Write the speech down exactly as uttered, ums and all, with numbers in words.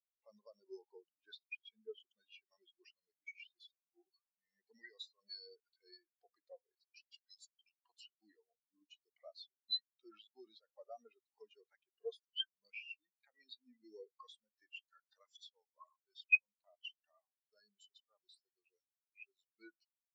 planowany było około dwudziestu przedsiębiorców, na dzisiaj mamy zgłoszonych już trzydzieści dwa. To mówię o stronie tej popytowej, tych przedsiębiorców, którzy potrzebują ludzi do pracy. I to już z góry zakładamy, że tu chodzi o takie proste czynności. Tam między innymi było kosmetyczka, krawcowa, sprzątaczka. Zdajemy sobie sprawę z tego, że, że zbyt